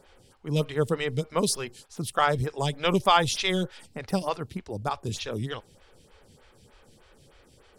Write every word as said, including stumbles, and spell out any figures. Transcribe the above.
We love to hear from you, but mostly subscribe, hit like, notify, share, and tell other people about this show. You're going to